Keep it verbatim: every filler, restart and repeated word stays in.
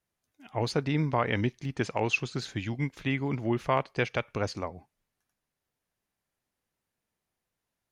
Außerdem war er Mitglied des Ausschusses für Jugendpflege und Wohlfahrt der Stadt Breslau.